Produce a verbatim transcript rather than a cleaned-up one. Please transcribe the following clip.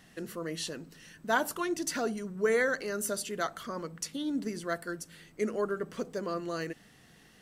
information. That's going to tell you where Ancestry dot com obtained these records in order to put them online.